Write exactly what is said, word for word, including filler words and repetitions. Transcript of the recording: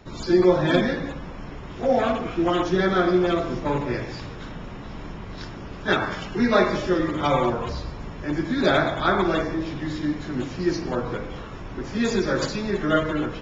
single-handed, or if you want to jam out emails with both hands. Now, we'd like to show you how it works. And to do that, I would like to introduce you to Matthias Barclay. Matthias is our Senior Director of